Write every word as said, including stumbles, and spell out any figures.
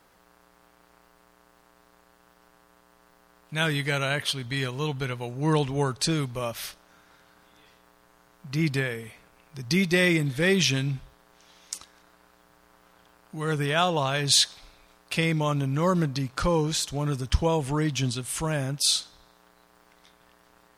Now you got to actually be a little bit of a World War Two buff. D-Day. The D-Day invasion, where the Allies came on the Normandy coast, one of the twelve regions of France,